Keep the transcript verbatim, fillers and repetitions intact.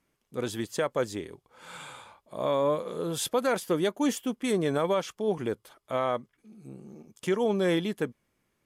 развіцця падзеяў. Спадарства, в якой ступені, на ваш погляд, кіроўная эліта